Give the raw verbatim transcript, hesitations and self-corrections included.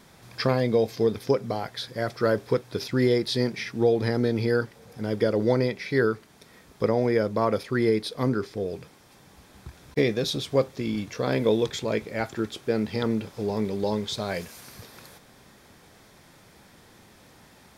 triangle for the foot box after I've put the three eighths inch rolled hem in here, and I've got a one inch here but only about a three eighths underfold. Okay, this is what the triangle looks like after it's been hemmed along the long side.